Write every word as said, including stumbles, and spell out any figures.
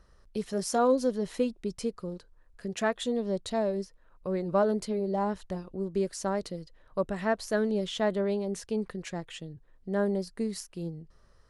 If the soles of the feet be tickled, contraction of the toes or involuntary laughter will be excited, or perhaps only a shuddering and skin contraction, known as goose skin.